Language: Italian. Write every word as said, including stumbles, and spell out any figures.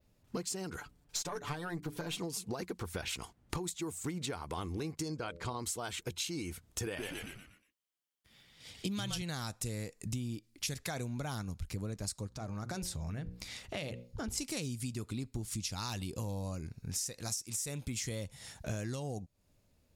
Like Sandra. Start hiring professionals like a professional. Post your free job on linkedin dot com slash achieve today. Immaginate di cercare un brano perché volete ascoltare una canzone e anziché i videoclip ufficiali o il, il semplice uh, logo